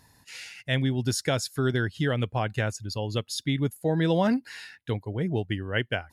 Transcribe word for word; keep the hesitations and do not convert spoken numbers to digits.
And we will discuss further here on the podcast that is always up to speed with Formula One. Don't go away. We'll be right back.